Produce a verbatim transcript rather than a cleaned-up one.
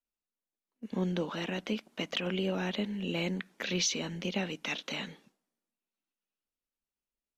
Mundu Gerratik petrolioaren lehen krisi handira bitartean.